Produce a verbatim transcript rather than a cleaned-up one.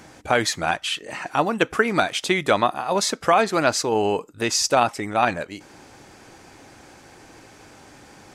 post-match. I wonder pre-match too, Dom. I, I was surprised when I saw this starting lineup.